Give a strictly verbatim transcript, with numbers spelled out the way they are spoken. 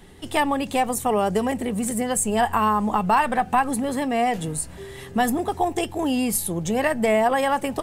E que a Monique Evans falou, ela deu uma entrevista dizendo assim, a, a Bárbara paga os meus remédios, mas nunca contei com isso, o dinheiro é dela e ela tem todo